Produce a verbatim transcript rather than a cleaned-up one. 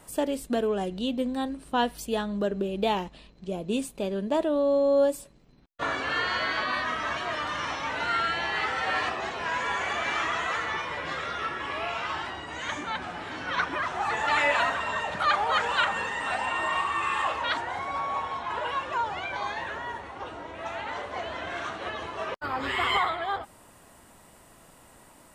series baru lagi dengan vibes yang berbeda. Jadi stay tune terus.